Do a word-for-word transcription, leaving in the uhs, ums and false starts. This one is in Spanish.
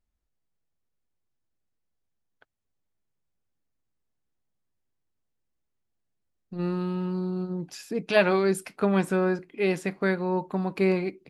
Mm, sí, claro, es que como eso, es- ese juego como que